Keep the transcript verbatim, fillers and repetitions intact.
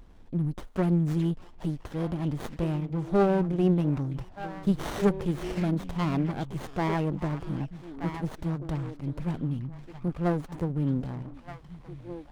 in which frenzy, hatred, and despair were horribly mingled. He shook his clenched hand at the sky above him, which was still dark and threatening, and closed the window.